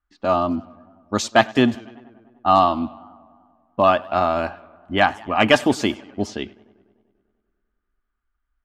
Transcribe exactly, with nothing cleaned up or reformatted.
um, respected. Um, but uh, yeah, I guess we'll see. We'll see.